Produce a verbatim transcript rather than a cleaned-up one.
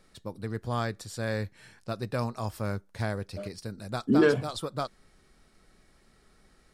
They replied to say that they don't offer carer tickets, didn't they? That, that's, yeah. that's what that.